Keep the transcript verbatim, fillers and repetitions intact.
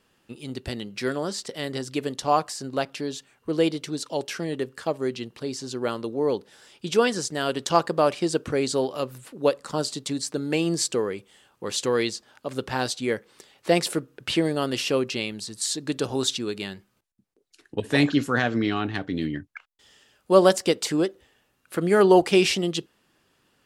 independent journalist and has given talks and lectures related to his alternative coverage in places around the world. He joins us now to talk about his appraisal of what constitutes the main story or stories of the past year. Thanks for appearing on the show, James. It's good to host you again. Well, thank you for having me on. Happy New Year. Well, let's get to it. From your location in Japan,